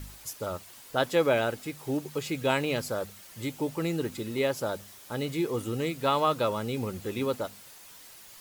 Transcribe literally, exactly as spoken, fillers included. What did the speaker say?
आसता ताच्या वेळारची खूब अशीं गाणीं आसात जीं कोंकणीन रचिल्लीं आसात आनी जीं अजुनूय गांवा गांवांनी म्हणटलीं वतात.